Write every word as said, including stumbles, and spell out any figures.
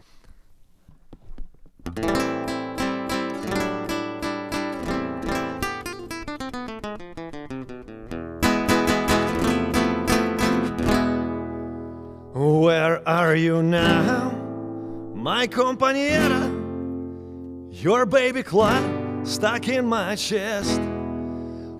Where are you now, my compañera? Your baby clock stuck in my chest.